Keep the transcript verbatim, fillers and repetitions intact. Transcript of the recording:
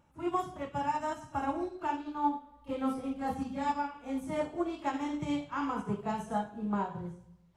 Fuimos preparadas para un camino que nos encasillaba en ser únicamente amas de casa y madres.